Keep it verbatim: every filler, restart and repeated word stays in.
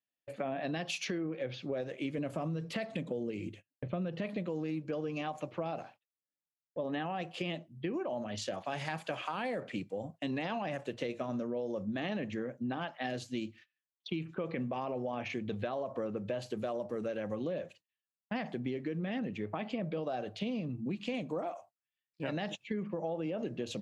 If, uh, and that's true if whether even if I'm the technical lead, if I'm the technical lead building out the product. Well, now I can't do it all myself. I have to hire people. And now I have to take on the role of manager, not as the chief cook and bottle washer developer, the best developer that ever lived. I have to be a good manager. If I can't build out a team, we can't grow. Yeah. And that's true for all the other disciplines.